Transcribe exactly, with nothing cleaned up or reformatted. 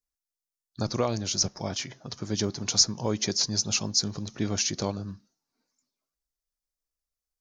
Naturalnie, że zapłaci, odpowiedział tymczasem ojciec nieznoszącym wątpliwości tonem.